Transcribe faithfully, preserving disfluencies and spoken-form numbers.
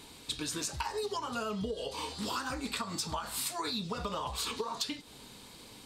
business and you want to learn more, why don't you come to my free webinar where I'll teach